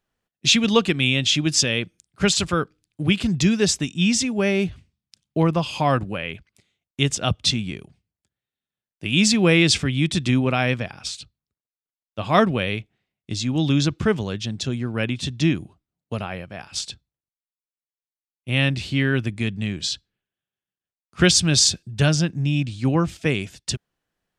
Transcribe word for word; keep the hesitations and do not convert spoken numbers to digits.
she would look at me and she would say, Christopher, we can do this the easy way or the hard way. It's up to you. The easy way is for you to do what I have asked. The hard way is you will lose a privilege until you're ready to do what I have asked. And hear the good news. Christmas doesn't need your faith to